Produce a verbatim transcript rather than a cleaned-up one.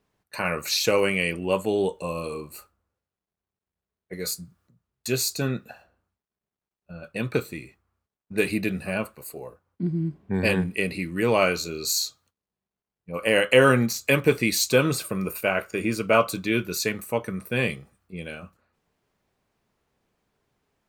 kind of showing a level of, I guess, distant uh, empathy that he didn't have before. Mm-hmm. Mm-hmm. And and he realizes, you know, Aaron's empathy stems from the fact that he's about to do the same fucking thing, you know?